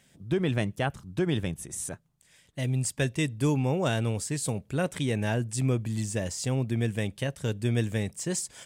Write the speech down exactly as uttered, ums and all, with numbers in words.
deux mille vingt-quatre deux mille vingt-six. La municipalité d'Hautmont a annoncé son plan triennal d'immobilisation deux mille vingt-quatre deux mille vingt-six